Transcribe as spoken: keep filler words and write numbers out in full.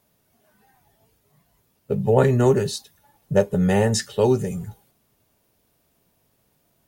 The boy noticed that the man's clothing